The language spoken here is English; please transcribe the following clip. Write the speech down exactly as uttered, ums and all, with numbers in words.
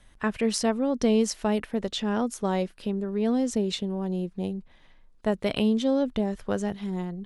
After several days' fight for the child's life came the realization one evening that the angel of death was at hand.